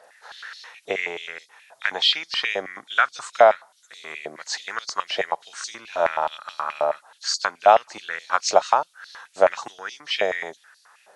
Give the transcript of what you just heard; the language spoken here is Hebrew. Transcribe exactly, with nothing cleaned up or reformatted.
אנשים שהם לאו דווקא מצהירים על עצמם שהם הפרופיל הסטנדרטי להצלחה, ואנחנו רואים ש...